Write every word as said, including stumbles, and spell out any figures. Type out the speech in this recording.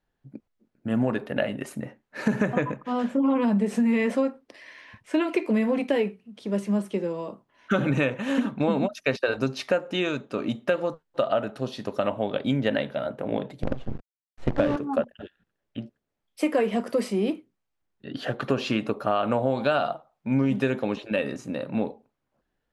メモれてないですね。ああ、そうなんですね。そう、それは結構メモりたい気はしますけど。ね、ももしかしたらどっちかっていうと、行ったことある都市とかの方がいいんじゃないかなって思えてきました。世界とかああ、で、い世界ひゃく都市。ひゃく都市とかの方が向いてるかもしれないですね。も